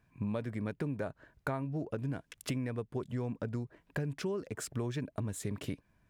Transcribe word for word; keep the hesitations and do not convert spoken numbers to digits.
ꯃꯗꯨꯒꯤ ꯃꯇꯨꯡꯗ ꯀꯥꯡꯕꯨ ꯑꯗꯨꯅ ꯆꯤꯡꯅꯕ ꯄꯣꯠꯌꯣꯝ ꯑꯗꯨ ꯀꯟꯇ꯭ꯔꯣꯜ ꯑꯦꯛꯁꯄ꯭ꯂꯣꯖꯟ ꯑꯃ ꯁꯦꯝꯈꯤ꯫